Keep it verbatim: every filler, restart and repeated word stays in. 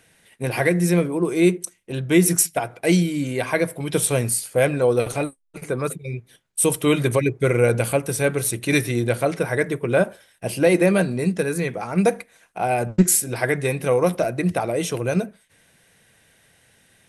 ان الحاجات دي زي ما بيقولوا ايه، البيزكس بتاعت اي حاجه في كمبيوتر ساينس، فاهم؟ لو دخلت مثلا سوفت وير ديفلوبر، دخلت سايبر سيكيورتي، دخلت الحاجات دي كلها، هتلاقي دايما ان انت لازم يبقى عندك بيزكس الحاجات دي. يعني انت لو رحت قدمت على اي شغلانه